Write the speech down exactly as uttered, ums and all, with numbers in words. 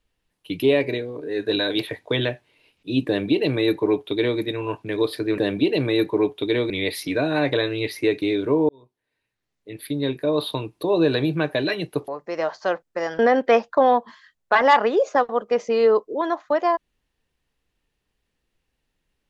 que queda, creo, eh, de la vieja escuela. Y también es medio corrupto, creo que tiene unos negocios de... También es medio corrupto, creo que la universidad, que la universidad quebró. En fin y al cabo son todos de la misma calaña estos... Pero sorprendente, es como para la risa, porque si uno fuera